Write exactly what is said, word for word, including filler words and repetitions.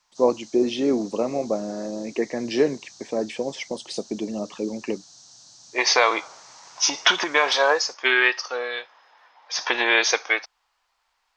joueur du P S G ou vraiment ben, quelqu'un de jeune qui peut faire la différence, je pense que ça peut devenir un très grand club. Et ça, oui. Si tout est bien géré, ça peut être, ça peut, ça peut être